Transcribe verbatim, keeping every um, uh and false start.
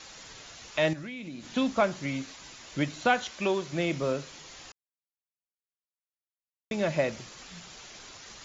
And really, two countries with such close neighbors moving ahead